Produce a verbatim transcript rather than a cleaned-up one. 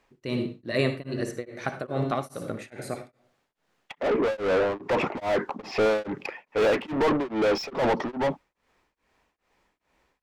التاني لأيا كان الأسباب، حتى لو هو متعصب ده مش حاجة صح. ايوه ايوه أيوة، متفق معاك، بس آه، هي اكيد برضو الثقه مطلوبه.